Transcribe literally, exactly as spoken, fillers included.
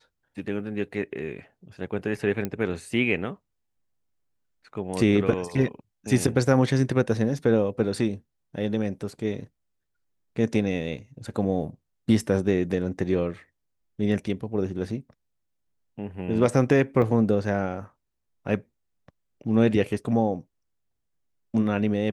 Sí, tengo entendido que eh, se cuenta la historia diferente, pero sigue, ¿no? Es como Sí, pero es otro. que sí se mm, presta a muchas interpretaciones, pero, pero sí, hay elementos que, que tiene, o sea, como pistas de, del anterior línea del tiempo, por decirlo así. Es ujú. bastante profundo, o sea, hay, uno diría que es como un anime